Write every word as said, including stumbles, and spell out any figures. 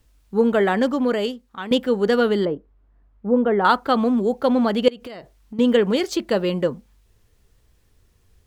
உங்கள் அணுகுமுறை அணிக்கு உதவவில்லை. உங்கள் ஆக்கமும் ஊக்கமும் அதிகரிக்க நீங்கள் முயற்சிக்க வேண்டும்.